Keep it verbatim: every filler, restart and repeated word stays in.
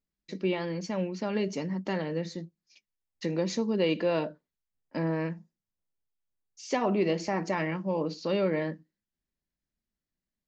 是不一样的。像无效内卷，它带来的是整个社会的一个嗯效率的下降，然后所有人